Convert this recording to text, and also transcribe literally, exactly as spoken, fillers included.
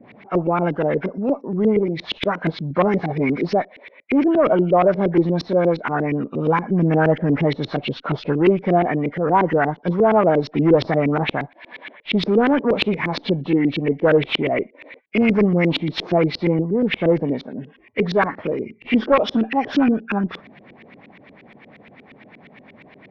a while ago, but what really struck us both, I think, is that even though a lot of her businesses are in Latin America and places such as Costa Rica and Nicaragua, as well as the U S A and Russia, she's learned what she has to do to negotiate, even when she's facing real chauvinism. Exactly. She's got some excellent um,